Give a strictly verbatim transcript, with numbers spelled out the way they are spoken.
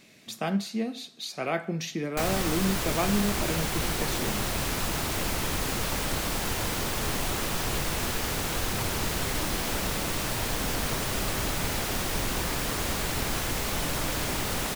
Instàncies serà considerada l'única vàlida per a notificacions.